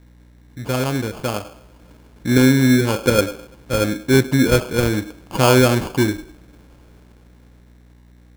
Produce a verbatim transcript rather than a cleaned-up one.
Zalandosa, Lönnyhatar, Öpüatör, Karlanstı.